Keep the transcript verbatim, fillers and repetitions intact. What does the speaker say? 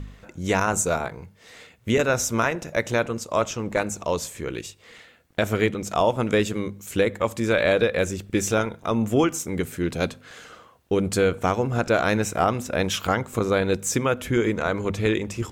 Ja sagen. Wie er das meint, erklärt uns Odd schon ganz ausführlich. Er verrät uns auch, an welchem Fleck auf dieser Erde er sich bislang am wohlsten gefühlt hat. Und äh, warum hat er eines Abends einen Schrank vor seine Zimmertür in einem Hotel in Tirol